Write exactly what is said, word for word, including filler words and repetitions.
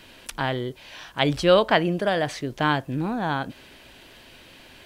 el, el joc a dintre de la ciutat, no? De,